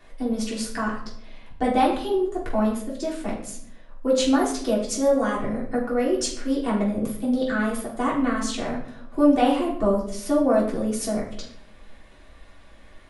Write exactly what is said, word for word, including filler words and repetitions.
and Mister Scott, but then came the points of difference, which must give to the latter a great preeminence in the eyes of that master whom they had both so worthily served.